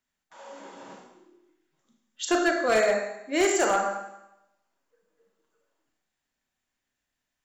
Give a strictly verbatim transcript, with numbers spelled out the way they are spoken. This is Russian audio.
Что такое? Весело?